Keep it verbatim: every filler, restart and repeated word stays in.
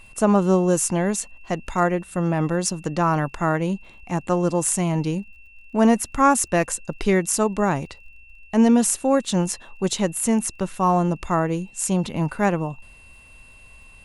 Some of the listeners had parted from members of the Donner Party at the Little Sandy, when its prospects appeared so bright, and the misfortunes which had since befallen the party seemed incredible.